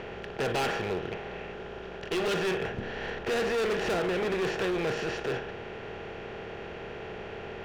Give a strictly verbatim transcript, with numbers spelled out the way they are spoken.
that boxing movie. It wasn't, goddamn it, time, man, I need to just stay with my sister.